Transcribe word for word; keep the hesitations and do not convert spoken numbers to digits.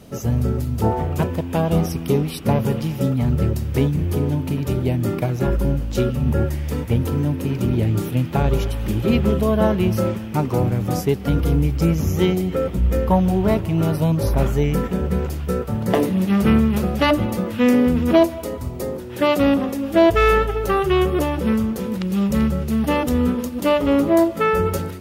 Até parece que eu estava adivinhando. Eu bem que não queria me casar contigo, bem que não queria enfrentar este perigo, Doralice. Agora você tem que me dizer como é que nós vamos fazer.